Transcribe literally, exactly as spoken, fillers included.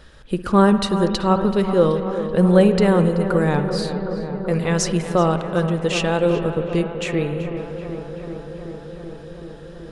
He climbed to the top of a hill and lay down in the grass, and as he thought, under the shadow of a big tree,